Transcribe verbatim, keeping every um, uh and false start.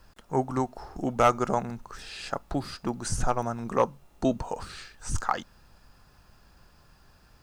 Ugluk, ubagrong, shapushtuk, saloman, glob, bubhosh, sky.